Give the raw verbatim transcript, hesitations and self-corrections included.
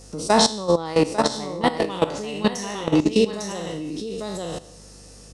professional life. Professional life. I met them on a plane one time, and we became friends on it. We became friends on